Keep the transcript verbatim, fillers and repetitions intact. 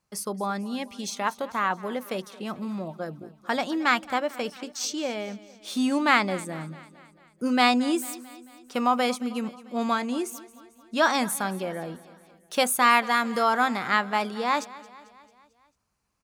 سوبانی پیشرفت و تحول فکری اون موقع بود. حالا این مکتب فکری چیه؟ هیومنیسم، اومانیسم که ما بهش میگیم اومانیسم، یا انسانگرایی که سردمداران اولیه‌اش